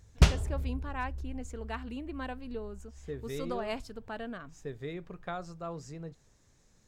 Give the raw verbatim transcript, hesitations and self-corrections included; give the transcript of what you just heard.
Por isso que eu vim parar aqui, nesse lugar lindo e maravilhoso, Cê o veio, sudoeste do Paraná. Você veio por causa da usina de...